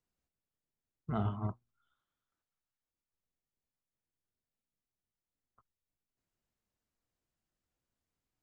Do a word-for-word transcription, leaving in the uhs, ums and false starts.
أها.